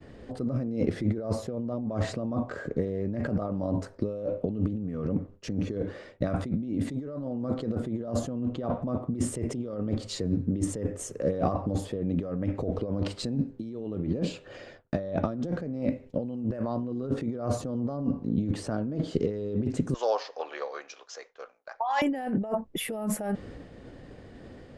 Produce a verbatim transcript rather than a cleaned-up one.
noktada hani figürasyondan başlamak e, ne kadar mantıklı onu bilmiyorum. Çünkü yani bir figüran olmak ya da figürasyonluk yapmak bir seti görmek için, bir set e, atmosferini görmek, koklamak için iyi olabilir. E, ancak hani onun devamlılığı figürasyondan yükselmek e, bir tık zor oluyor oyunculuk sektöründe. Aynen, bak şu an sen